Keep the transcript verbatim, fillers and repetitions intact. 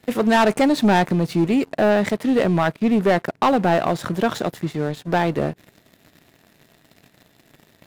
Even wat nader kennis maken met jullie. Uh, Gertrude en Mark, jullie werken allebei als gedragsadviseurs bij de